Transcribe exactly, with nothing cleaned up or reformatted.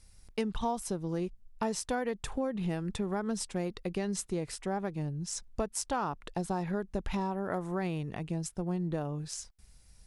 Impulsively, I started toward him to remonstrate against the extravagance, but stopped as I heard the patter of rain against the windows.